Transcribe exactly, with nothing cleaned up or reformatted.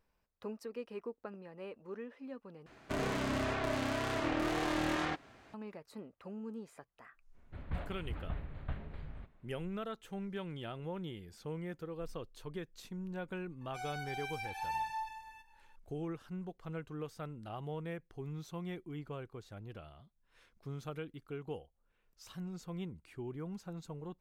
동쪽의 계곡 방면에 물을 흘려보낸 형을 갖춘 동문이 있었다. 그러니까 명나라 총병 양원이 성에 들어가서 적의 침략을 막아내려고 했다면 고을 한복판을 둘러싼 남원의 본성에 의거할 것이 아니라 군사를 이끌고 산성인 교룡산성으로